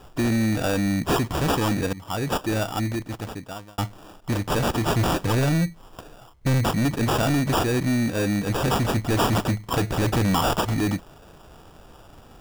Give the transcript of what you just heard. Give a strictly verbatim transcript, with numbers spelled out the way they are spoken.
den ähm, Prozessor in ihrem Hals, der angeblich dafür da war, diese Kräfte zu steuern. Und mit Entfernung desselben ähm, entfesselt sich plötzlich die komplette Macht, die